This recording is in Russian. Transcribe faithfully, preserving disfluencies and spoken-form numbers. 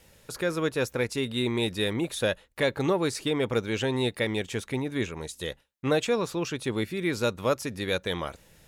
Рассказывать о стратегии медиамикса как новой схеме продвижения коммерческой недвижимости. Начало слушайте в эфире за двадцать девятое марта.